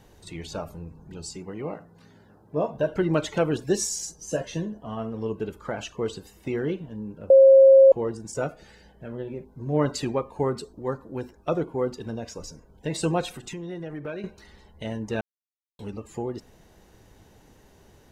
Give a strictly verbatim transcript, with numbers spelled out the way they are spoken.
to yourself, and you'll see where you are. Well, that pretty much covers this section on a little bit of crash course of theory and of chords and stuff. And we're going to get more into what chords work with other chords in the next lesson. Thanks so much for tuning in, everybody. And uh, we look forward to